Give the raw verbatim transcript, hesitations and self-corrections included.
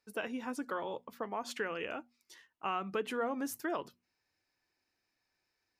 is that he has a girl from Australia, um, but Jerome is thrilled.